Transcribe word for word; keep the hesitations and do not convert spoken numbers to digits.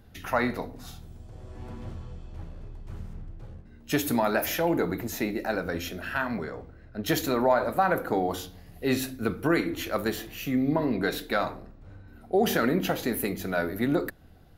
cradles. Just to my left shoulder, we can see the elevation hand wheel. And just to the right of that, of course, is the breech of this humongous gun. Also, an interesting thing to note, if you look